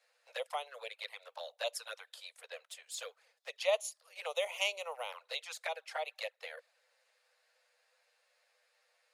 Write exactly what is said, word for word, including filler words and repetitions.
They're finding a way to get him the ball. That's another key for them, too. So the Jets, you know, they're hanging around. They just got to try to get there.